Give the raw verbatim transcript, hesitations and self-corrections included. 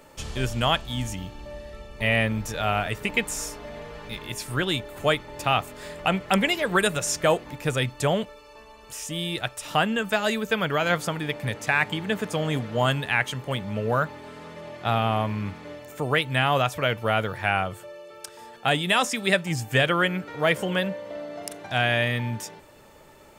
It is not easy, and uh, I think it's it's really quite tough. I'm I'm gonna get rid of the scout because I don't see a ton of value with him. I'd rather have somebody that can attack, even if it's only one action point more. Um, for right now, that's what I'd rather have. Uh, you now see we have these veteran riflemen, and